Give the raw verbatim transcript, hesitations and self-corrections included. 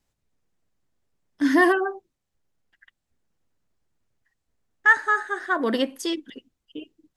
하하하하 모르겠지? 모르겠지?